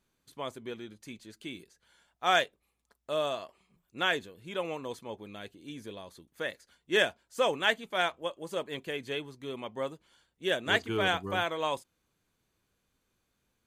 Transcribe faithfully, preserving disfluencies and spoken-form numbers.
responsibility to teach his kids. All right, uh, Nigel, he don't want no smoke with Nike. Easy lawsuit. Facts. Yeah, so Nike filed, what, what's up, M K J? What's good, my brother? Yeah, Nike good, filed, filed a lawsuit.